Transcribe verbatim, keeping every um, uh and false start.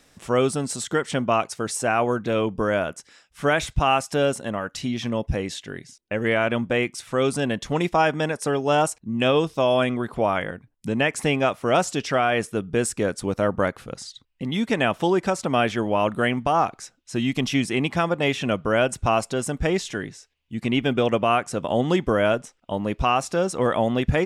frozen subscription box for sourdough breads, fresh pastas, and artisanal pastries. Every item bakes frozen in twenty-five minutes or less, no thawing required. The next thing up for us to try is the biscuits with our breakfast. And you can now fully customize your wild grain box, so you can choose any combination of breads, pastas, and pastries. You can even build a box of only breads, only pastas, or only pastries.